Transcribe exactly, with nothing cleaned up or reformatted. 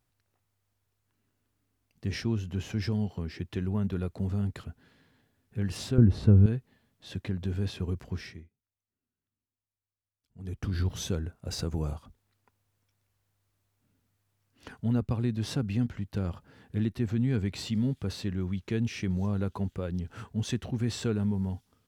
Des choses de ce genre, j'étais loin de la convaincre. Elle seule savait ce qu'elle devait se reprocher. On est toujours seul à savoir. On a parlé de ça bien plus tard. Elle était venue avec Simon passer le week-end chez moi à la campagne. On s'est trouvés seuls un moment.